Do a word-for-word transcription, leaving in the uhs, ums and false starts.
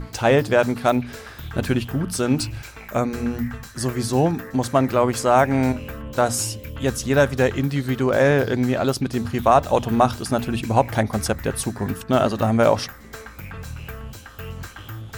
geteilt werden kann, natürlich gut sind. Ähm, sowieso muss man, glaube ich, sagen, dass jetzt jeder wieder individuell irgendwie alles mit dem Privatauto macht, ist natürlich überhaupt kein Konzept der Zukunft, ne? Also da haben wir auch